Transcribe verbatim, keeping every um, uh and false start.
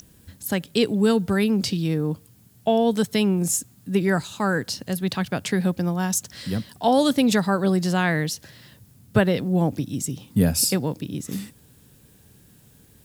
It's like it will bring to you all the things that your heart, as we talked about true hope in the last, yep. all the things your heart really desires, but it won't be easy. Yes. It won't be easy.